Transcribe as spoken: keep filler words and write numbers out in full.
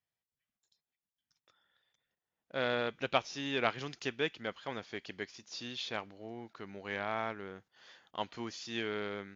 Euh, la partie, la région de Québec, mais après on a fait Québec City, Sherbrooke, Montréal, euh, un peu aussi euh,